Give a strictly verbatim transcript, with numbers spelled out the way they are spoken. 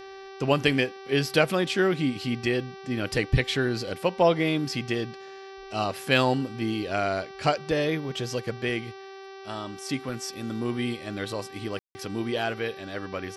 the one thing that is definitely true, he he did, you know, take pictures at football games. He did uh, film the uh, cut day, which is like a big um, sequence in the movie, and there's also he like makes a movie out of it, and everybody's